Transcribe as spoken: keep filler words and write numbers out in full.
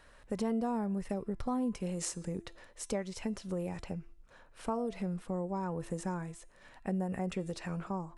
The gendarme, without replying to his salute, stared attentively at him, followed him for a while with his eyes, and then entered the town hall.